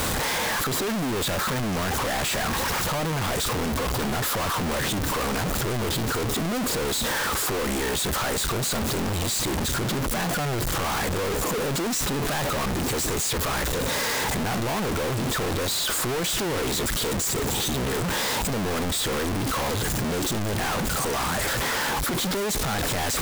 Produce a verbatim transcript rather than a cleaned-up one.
For thirty years, our friend Mark Grasham taught in a high school in Brooklyn, not far from where he'd grown up, where he could make those four years of high school something his students could look back on with pride, or at least look back on because they survived it. And not long ago, he told us four stories of kids that he knew in a morning story we called Making It Out Alive. For today's podcast,